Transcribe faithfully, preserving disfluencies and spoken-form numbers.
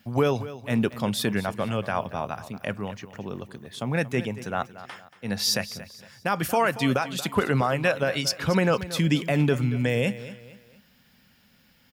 will end up considering. I've got no doubt about that. I think everyone should probably look at this. So I'm going to dig into that in a second. Now, before I do that, just a quick reminder that it's coming up to the end of May.